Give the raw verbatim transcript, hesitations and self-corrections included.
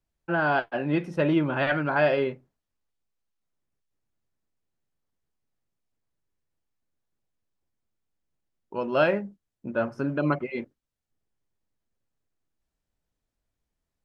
انا نيتي سليمه، هيعمل معايا ايه؟ والله. انت فصيل دمك ايه؟